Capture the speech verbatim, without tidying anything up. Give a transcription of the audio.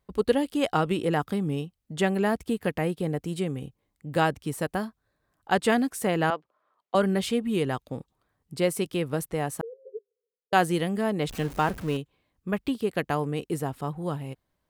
पुतरा के आबी इलाक़े में जंगलात की कटाई के नतीजे में गाद की सतह, अचानक सैलाब और नशेबी इलाक़ों जैसे कि वसत आसाम, काज़ीरंगा नेशनल पार्क में मिट्टी के कटाव में इज़ाफ़ा हुआ है।